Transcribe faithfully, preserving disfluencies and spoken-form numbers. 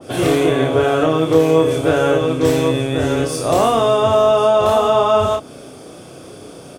برا گفتن نیست